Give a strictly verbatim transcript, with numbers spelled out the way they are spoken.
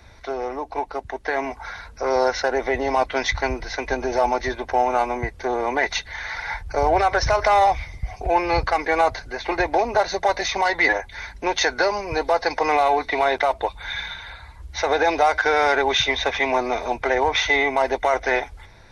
lucru că putem uh, să revenim atunci când suntem dezamăgiți după un anumit uh, meci. Uh, una peste alta, un campionat destul de bun, dar se poate și mai bine. Nu cedăm, ne batem până la ultima etapă. Să vedem dacă reușim să fim în, în play-off și mai departe